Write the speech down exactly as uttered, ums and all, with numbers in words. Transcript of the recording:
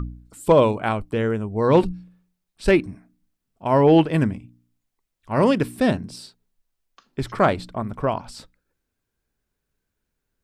foe out there in the world, Satan, our old enemy. Our only defense is Christ on the cross.